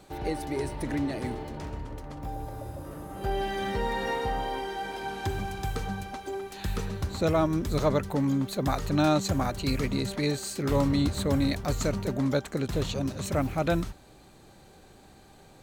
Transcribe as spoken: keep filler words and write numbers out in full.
ኤስ ቢ ኤስ ትግርኛ እዩ። ሰላም ዝኸበርኩም ሰማዕትና ሰማዕቲ ሬድዮ ኤስ ቢ ኤስ ሎሚ ሶኒ ዓሰርተ ጉንበት ክልተ ሽሕን ዕስራን ሓደን